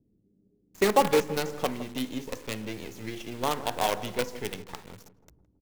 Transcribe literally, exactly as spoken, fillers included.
Singapore business community is expanding its reach in one of our biggest trading partners.